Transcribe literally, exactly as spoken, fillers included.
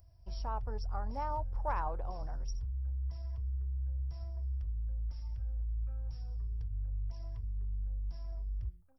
Shoppers are now proud owners.